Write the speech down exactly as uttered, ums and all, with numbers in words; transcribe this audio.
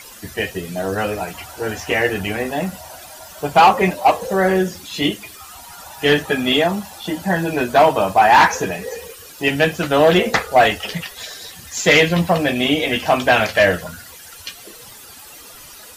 two fifty, and they're really like really scared to do anything. The Falcon up throws Sheik, goes to Neum, Sheik turns into Zelda by accident. The invincibility, like, saves him from the knee, and he comes down and fares him.